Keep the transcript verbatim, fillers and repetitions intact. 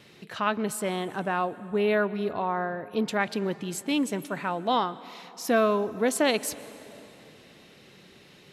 Be cognizant about where we are interacting with these things and for how long. So Rissa explains